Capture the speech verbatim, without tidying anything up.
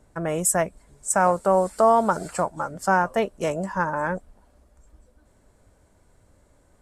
美食受到多民族文化的影響